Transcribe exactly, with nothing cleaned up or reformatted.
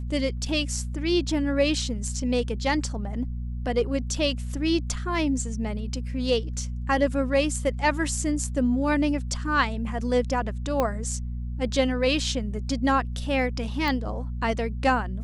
that it takes three generations to make a gentleman, but it would take three times as many to create, out of a race that ever since the morning of time had lived out of doors, a generation that did not care to handle either gun